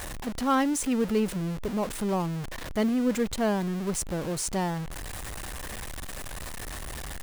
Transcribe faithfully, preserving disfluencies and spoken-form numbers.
At times he would leave me, but not for long. Then he would return and whisper or stare.